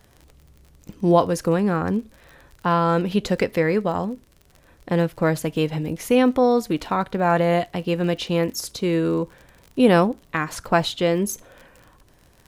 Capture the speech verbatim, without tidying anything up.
what was going on. Um, he took it very well. And of course, I gave him examples. We talked about it. I gave him a chance to, you know, ask questions.